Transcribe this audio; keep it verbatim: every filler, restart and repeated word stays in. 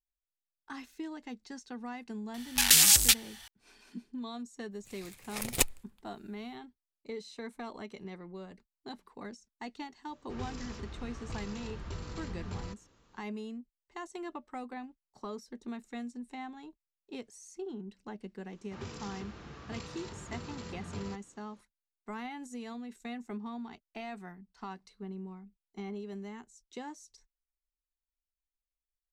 I feel like I just arrived in London yesterday. Mom said this day would come, but man, it sure felt like it never would. Of course, I can't help but wonder if the choices I made were good ones. I mean, passing up a program closer to my friends and family, it seemed like a good idea at the time, but I keep second-guessing myself. Brian's the only friend from home I ever talk to anymore, and even that's just